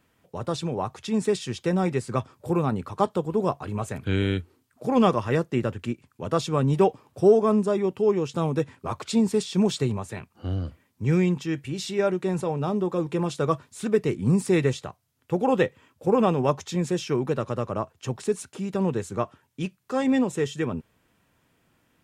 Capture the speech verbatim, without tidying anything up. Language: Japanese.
私もワクチン接種してないですが、コロナにかかったことがありません。へコロナが流行っていた時、私はにど抗がん剤を投与したのでワクチン接種もしていません、うん、入院中 ピーシーアール 検査を何度か受けましたが、すべて陰性でした。ところでコロナのワクチン接種を受けた方から直接聞いたのですが、いっかいめの接種では